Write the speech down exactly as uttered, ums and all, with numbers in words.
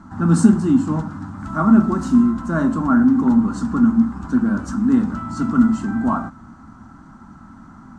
那么甚至于说，台湾的国旗在中华人民共和国是不能这个陈列的，是不能悬挂的。